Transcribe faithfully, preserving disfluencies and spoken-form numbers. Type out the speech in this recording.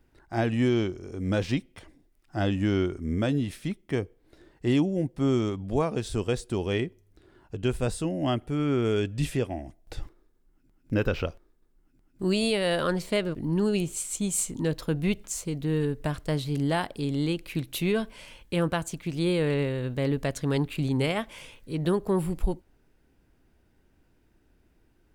Un lieu magique, un lieu magnifique et où on peut boire et se restaurer de façon un peu différente. Natacha. Oui, euh, en effet, nous ici, notre but, c'est de partager la et les cultures, et en particulier euh, ben, le patrimoine culinaire. Et donc, on vous propose